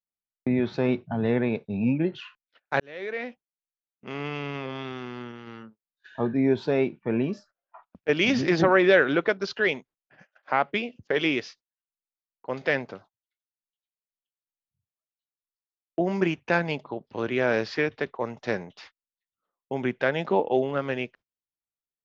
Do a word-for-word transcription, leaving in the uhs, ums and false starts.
do you say alegre in English? Alegre. Mm. How do you say feliz? Feliz is already there. Look at the screen. Happy, feliz, contento. Un británico podría decirte content. Un británico o un americano.